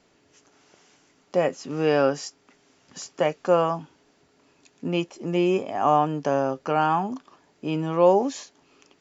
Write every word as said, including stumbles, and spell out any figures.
that will stagger neatly on the ground in rows